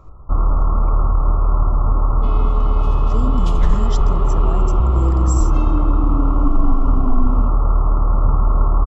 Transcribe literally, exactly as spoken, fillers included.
Ты не умеешь танцевать, Велес.